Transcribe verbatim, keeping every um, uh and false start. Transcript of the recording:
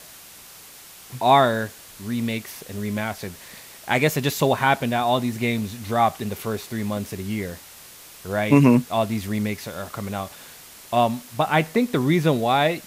are remakes and remastered. I guess it just so happened that all these games dropped in the first three months of the year, right? Mm-hmm. All these remakes are, are coming out. Um, but I think the reason why